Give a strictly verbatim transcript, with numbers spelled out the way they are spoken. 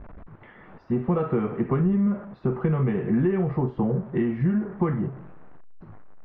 Ses fondateurs éponymes se prénommaient Léon Chausson et Jules Folliet.